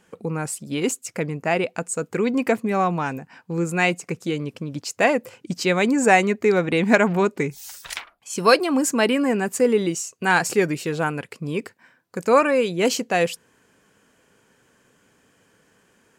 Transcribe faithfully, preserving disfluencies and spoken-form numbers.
У нас есть комментарии от сотрудников Меломана. Вы знаете, какие они книги читают и чем они заняты во время работы. Сегодня мы с Мариной нацелились на следующий жанр книг, которые, я считаю, что